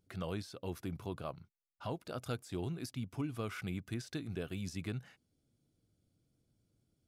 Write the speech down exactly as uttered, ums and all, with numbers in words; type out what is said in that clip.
Gneuss auf dem Programm. Hauptattraktion ist die Pulverschneepiste in der riesigen,